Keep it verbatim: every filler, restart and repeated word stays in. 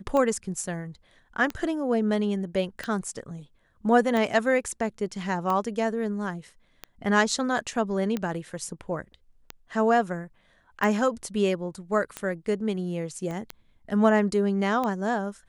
Port is concerned, I'm putting away money in the bank constantly, more than I ever expected to have altogether in life, and I shall not trouble anybody for support. However, I hope to be able to work for a good many years yet, and what I'm doing now I love.